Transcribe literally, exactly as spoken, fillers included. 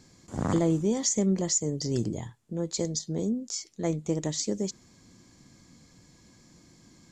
La idea sembla senzilla, nogensmenys la integració de